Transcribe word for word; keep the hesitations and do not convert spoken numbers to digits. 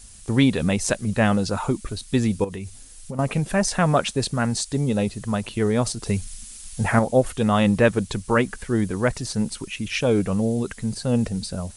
The reader may set me down as a hopeless busybody when I confess how much this man stimulated my curiosity, and how often I endeavoured to break through the reticence which he showed on all that concerned himself.